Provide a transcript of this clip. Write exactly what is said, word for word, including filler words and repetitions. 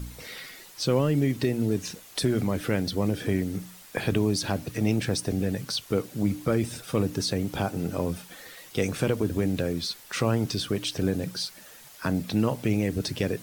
So I moved in with two of my friends, one of whom had always had an interest in Linux, but we both followed the same pattern of getting fed up with Windows, trying to switch to Linux, and not being able to get it